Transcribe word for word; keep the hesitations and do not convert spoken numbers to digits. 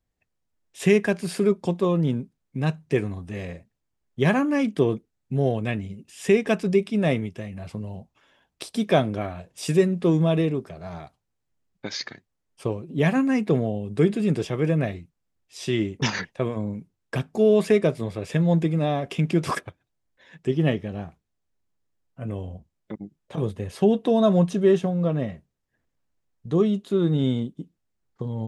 生活することになってるので、やらないともう何、生活できないみたいな、その危機感が自然と生まれるから、確かに。そう、やらないともうドイツ人と喋れないし、多分学校生活のさ、専門的な研究とかできないから、あの、うん、多分ね、相当なモチベーションがね、ドイツに、そ